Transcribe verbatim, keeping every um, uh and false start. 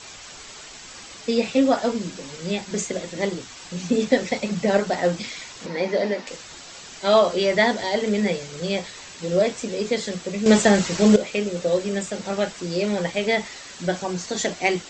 هي حلوه قوي يعني، هي بس بقت غاليه هي بقت ضربه قوي. انا عايزه اقول لك اه هي دهب اقل منها يعني. هي دلوقتي بقيتي عشان تروحي مثلا في فندق حلو وتقعدي مثلا اربع ايام ولا حاجه ب خمستاشر الف